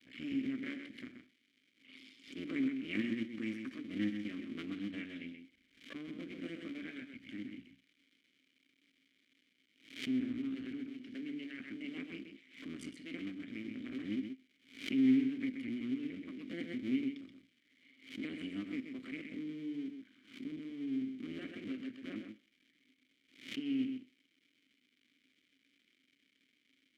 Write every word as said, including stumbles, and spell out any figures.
Y bueno, ya después, a continuación, vamos a darle con un poquito de color a la pestaña. Y nos vamos a dar un poquito también de, la, de lápiz, como si estuviéramos barriendo, ¿vale? En la misma pestaña, dándole un poquito de rendimiento. Ya os digo que coger un, un, un lápiz de textura y